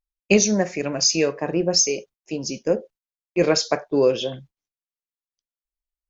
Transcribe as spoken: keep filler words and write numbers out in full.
És una afirmació que arriba a ser, fins i tot, irrespectuosa.